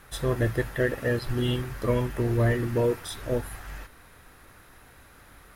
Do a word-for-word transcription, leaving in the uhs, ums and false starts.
Also depicted as being prone to wild bouts of